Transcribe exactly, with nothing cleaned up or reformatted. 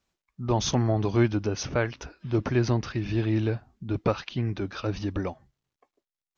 Dans son monde rude d'asphalte, de plaisanteries viriles, de parkings de gravier blanc.